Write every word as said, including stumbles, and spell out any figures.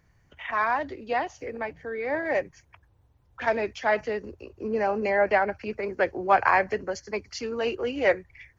had, yes, in my career, and kind of tried to, you know, narrow down a few things like what I've been listening to lately. And